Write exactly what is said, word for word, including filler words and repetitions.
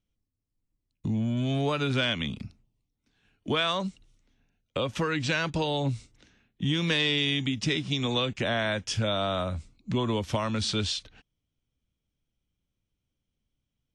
What does that mean? Well, uh, for example, you may be taking a look at, uh, go to a pharmacist